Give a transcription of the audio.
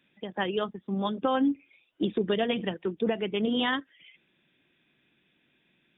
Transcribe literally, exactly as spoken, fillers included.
gracias a Dios es un montón, y superó la infraestructura que tenía.